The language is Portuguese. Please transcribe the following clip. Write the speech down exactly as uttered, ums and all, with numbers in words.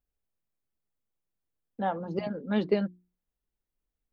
Não, mas dentro mas dentro